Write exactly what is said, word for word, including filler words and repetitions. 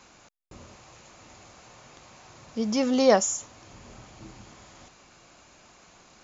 иди в лес